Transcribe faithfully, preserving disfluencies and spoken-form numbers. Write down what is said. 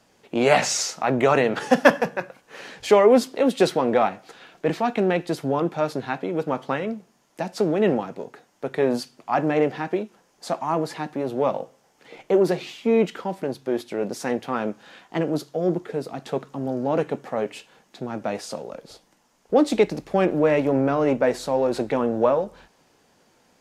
Yes, I got him. Sure, it was, it was just one guy. But if I can make just one person happy with my playing, that's a win in my book, because I'd made him happy, so I was happy as well. It was a huge confidence booster at the same time, and it was all because I took a melodic approach to my bass solos. Once you get to the point where your melody-based solos are going well,